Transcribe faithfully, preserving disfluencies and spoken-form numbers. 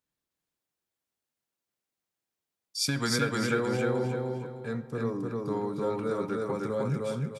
Sí, pues mira, yo llevo, llevo en producto ya alrededor de cuatro años.